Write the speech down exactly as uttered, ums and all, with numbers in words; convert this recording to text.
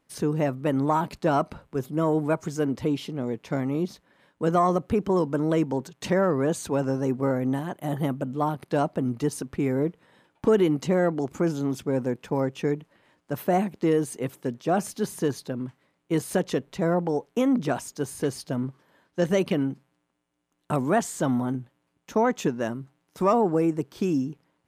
who have been locked up with no representation or attorneys, with all the people who have been labeled terrorists, whether they were or not, and have been locked up and disappeared, put in terrible prisons where they're tortured. The fact is, if the justice system is such a terrible injustice system that they can arrest someone, torture them, throw away the key,